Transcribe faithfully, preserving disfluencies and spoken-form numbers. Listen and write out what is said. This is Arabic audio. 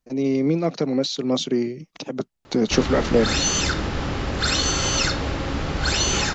يعني مين اكتر ممثل مصري بتحب ت- تشوف له افلام؟